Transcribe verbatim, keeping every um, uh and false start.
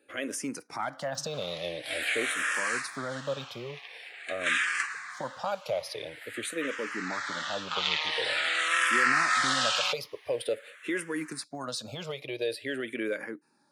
behind the scenes of podcasting and, and show some cards for everybody too. Um, for podcasting, if you're setting up like your marketing and how you're bringing people in, you're not doing like a Facebook post of here's where you can support us and here's where you can do this, here's where you can do that.